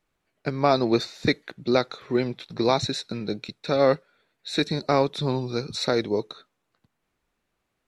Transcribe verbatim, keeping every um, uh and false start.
A man with thick black rimmed glasses and a guitar sitting out on the sidewalk.